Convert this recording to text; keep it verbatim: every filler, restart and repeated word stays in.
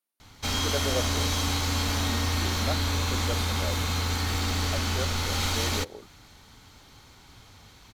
Collaboration. Marque sur le personnage. Acteur qui a créé les rôles.